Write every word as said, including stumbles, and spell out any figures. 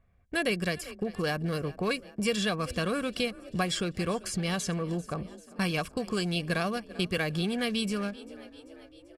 Надо играть в куклы одной рукой, держа во второй руке большой пирог с мясом и луком. А я в куклы не играла и пироги ненавидела.